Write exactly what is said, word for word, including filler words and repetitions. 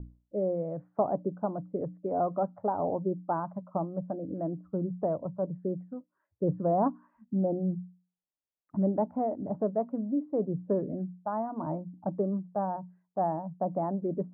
øh, for at det kommer til at ske. Jeg er jo godt klar over, at vi ikke bare kan komme med sådan en eller anden tryllestav, og så er det fikset, desværre. Men, men hvad, kan, altså, hvad kan vi sætte i søen, dig og mig, og dem, der, der, der gerne vil det